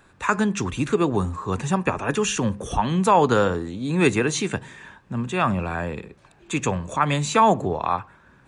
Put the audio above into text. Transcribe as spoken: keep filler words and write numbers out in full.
它跟主题特别吻合，它想表达的就是这种狂躁的音乐节的气氛。那么这样一来，这种画面效果啊，